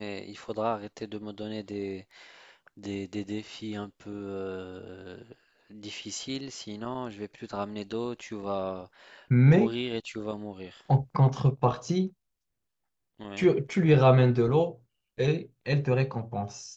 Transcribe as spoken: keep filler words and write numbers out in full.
Et il faudra arrêter de me donner des, des, des défis un peu euh, difficiles, sinon je vais plus te ramener d'eau, tu vas Mais pourrir et tu vas mourir. en contrepartie, Ouais. tu, tu lui ramènes de l'eau et elle te récompense.